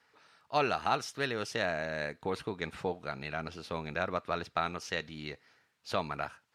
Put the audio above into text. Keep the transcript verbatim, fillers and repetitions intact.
aller helst vil jeg jo se Kolskogen foran i denne sesongen. Det hadde vært veldig spennende å se de sammen der.